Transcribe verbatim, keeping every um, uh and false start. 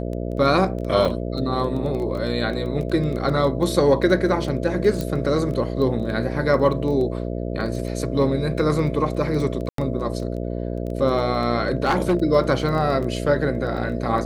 فانا يعني ممكن انا بص، هو كده كده عشان تحجز فانت لازم تروح لهم، يعني دي حاجه برضو يعني تتحسب لهم ان انت لازم تروح تحجز وتطمن بنفسك. فانت قاعد فين دلوقتي؟ عشان انا مش فاكر انت انت